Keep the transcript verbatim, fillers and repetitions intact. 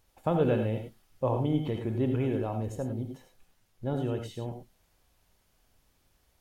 Fin de l'année, hormis quelques débris de l'armée samnite, l'insurrection